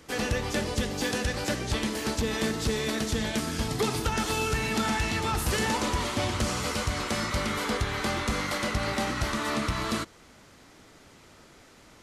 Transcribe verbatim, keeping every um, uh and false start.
Gustavo Lima e você.